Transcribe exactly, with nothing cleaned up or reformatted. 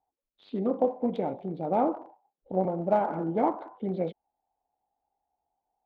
Si no pot pujar fins a dalt, romandrà al lloc fins a